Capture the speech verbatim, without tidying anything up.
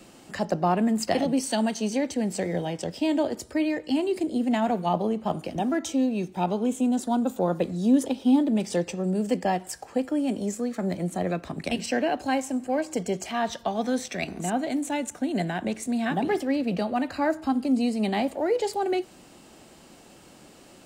cut the bottom instead. It'll be so much easier to insert your lights or candle. It's prettier, and you can even out a wobbly pumpkin. Number two, you've probably seen this one before, but use a hand mixer to remove the guts quickly and easily from the inside of a pumpkin. Make sure to apply some force to detach all those strings. Now the inside's clean, and that makes me happy. Number three, if you don't want to carve pumpkins using a knife, or you just want to make